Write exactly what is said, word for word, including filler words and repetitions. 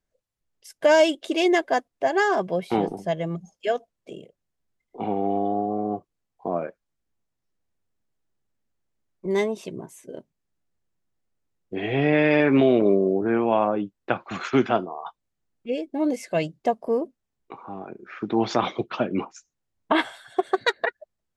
使い切れなかったら没収されますよっていう。ああ、はい。何します？ええー、もう、俺は一択だな。え、何ですか、一択？はい。不動産を買います。